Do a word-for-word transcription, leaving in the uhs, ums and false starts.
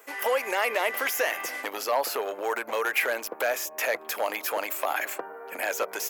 zero point nine nine percent. It was also awarded Motor Trend's Best Tech twenty twenty-five and has up to